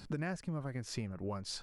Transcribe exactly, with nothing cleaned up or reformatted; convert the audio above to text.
Then ask him if I can see him at once.